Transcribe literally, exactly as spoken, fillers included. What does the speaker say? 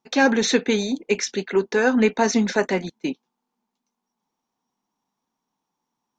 Qu'accable ce pays, explique l'auteur, n'est pas une fatalité.